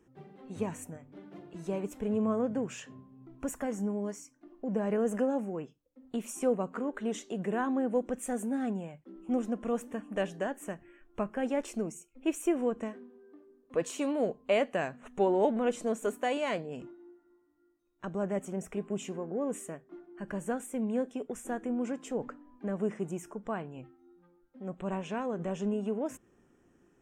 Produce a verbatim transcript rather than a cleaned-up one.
Ясно. Я ведь принимала душ. Поскользнулась, ударилась головой. И все вокруг лишь игра моего подсознания. Нужно просто дождаться, пока я очнусь, и всего-то. Почему это в полуобморочном состоянии? Обладателем скрипучего голоса оказался мелкий усатый мужичок на выходе из купальни. Но поражало даже не его